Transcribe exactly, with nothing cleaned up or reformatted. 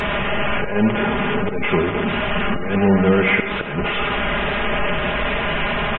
and eventually man will nourish your sense